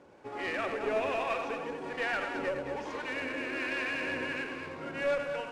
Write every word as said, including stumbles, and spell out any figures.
И обнёс эти смерти ушли, крепко